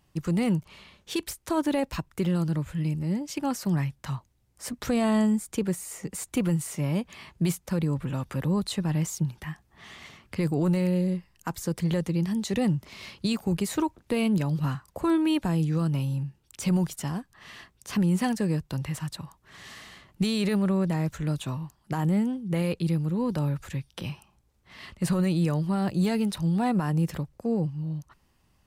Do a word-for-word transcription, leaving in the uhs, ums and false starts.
이분은 힙스터들의 밥 딜런으로 불리는 싱어송라이터 수프얀 스티브스, 스티븐스의 미스터리 오브 러브로 출발했습니다. 그리고 오늘 앞서 들려드린 한 줄은 이 곡이 수록된 영화 Call Me By Your Name 제목이자 참 인상적이었던 대사죠. 네 이름으로 날 불러줘. 나는 내 이름으로 널 부를게. 저는 이 영화 이야기는 정말 많이 들었고 뭐